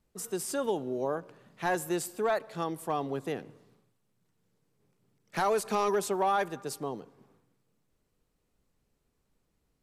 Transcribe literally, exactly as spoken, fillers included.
Since the Civil War, has this threat come from within? How has Congress arrived at this moment?